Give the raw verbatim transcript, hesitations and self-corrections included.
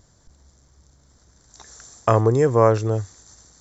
а мне важно